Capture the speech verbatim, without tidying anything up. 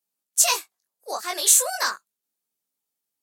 切，我还没输呢。